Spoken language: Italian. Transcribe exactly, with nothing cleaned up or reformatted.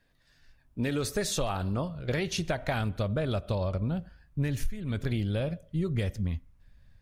Nello stesso anno recita accanto a Bella Thorne nel film thriller You Get Me.